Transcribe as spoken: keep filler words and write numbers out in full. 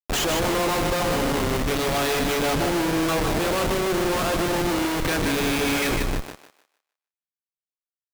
يخشون ربهم بالغيب لهم مغفرة وأجر كبير.